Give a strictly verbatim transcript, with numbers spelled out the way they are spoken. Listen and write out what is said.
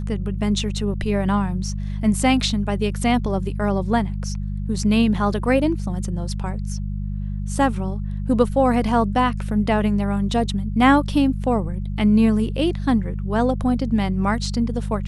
that would venture to appear in arms, and sanctioned by the example of the Earl of Lennox, whose name held a great influence in those parts. Several, who before had held back from doubting their own judgment, now came forward, and nearly eight hundred well-appointed men marched into the fortress.